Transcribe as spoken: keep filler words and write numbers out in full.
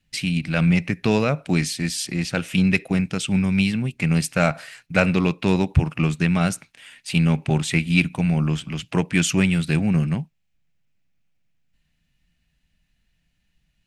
si la mete toda, pues es, es al fin de cuentas uno mismo y que no está dándolo todo por los demás, sino por seguir como los, los propios sueños de uno, ¿no?